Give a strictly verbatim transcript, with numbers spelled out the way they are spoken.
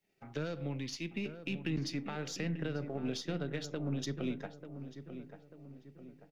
de municipi i principal centre de població d'aquesta municipalitat.